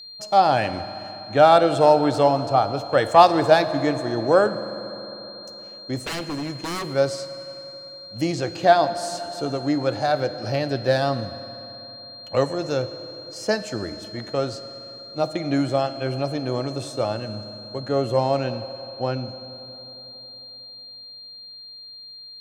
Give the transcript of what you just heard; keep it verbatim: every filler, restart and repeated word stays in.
Time. God is always on time. Let's pray. Father, we thank you again for your word. We thank you that you gave us these accounts so that we would have it handed down over the centuries, because nothing new's on, there's nothing new under the sun, and what goes on in one